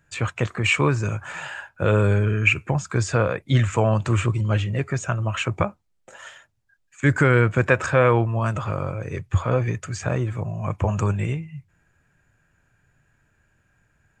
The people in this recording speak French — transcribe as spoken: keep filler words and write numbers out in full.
sur quelque chose, heu, je pense que ça ils vont toujours imaginer que ça ne marche pas. Vu que peut-être, heu, au moindre, heu, épreuve et tout ça, ils vont abandonner.